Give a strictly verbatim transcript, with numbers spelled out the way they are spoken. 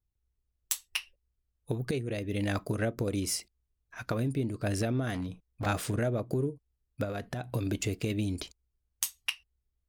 Obukehurabire nakurra polisi hakaba impinduka z'amaani bafurra abakuru babata omu bicweka ebindi.